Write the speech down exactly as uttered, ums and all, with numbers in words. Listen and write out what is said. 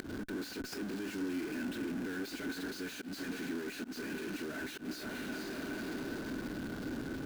to assist individually and in various juxtapositions, configurations, and interactions.